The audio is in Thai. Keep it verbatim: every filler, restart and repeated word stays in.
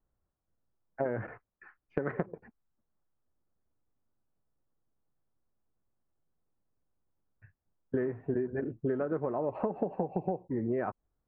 เออใช่ไหมหรือหรือหรือหรือเราจะหัวเราะแบบโอ้โหอย่างเงี้ย